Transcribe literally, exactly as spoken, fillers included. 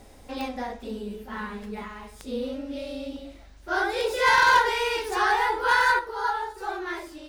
远的地方呀，心里风景秀丽，草原广阔，充满希